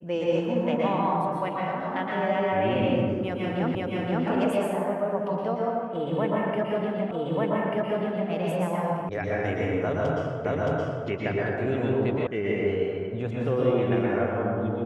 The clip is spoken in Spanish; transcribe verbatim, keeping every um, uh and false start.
de tenemos, bueno, antes de darle mi opinión, mi opinión, quería saber un poquito, eh, bueno, qué opinión, eh, bueno, qué opinión te merece a vos. Mira, de verdad, que tanto que un tema, eh, yo estoy en la